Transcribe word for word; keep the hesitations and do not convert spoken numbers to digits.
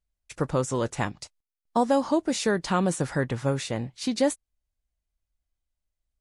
proposal attempt. Although Hope assured Thomas of her devotion, she just